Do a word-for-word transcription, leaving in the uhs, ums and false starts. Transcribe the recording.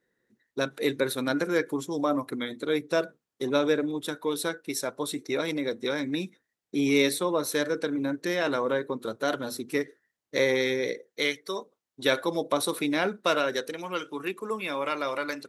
La- el personal de recursos humanos que me va a entrevistar, él va a ver muchas cosas quizás positivas y negativas en mí y eso va a ser determinante a la hora de contratarme. Así que eh, esto ya como paso final para, ya tenemos el currículum y ahora a la hora de la